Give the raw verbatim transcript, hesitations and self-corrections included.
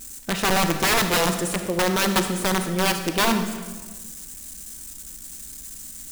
I shall lie down at last to settle where my business ends and yours begins.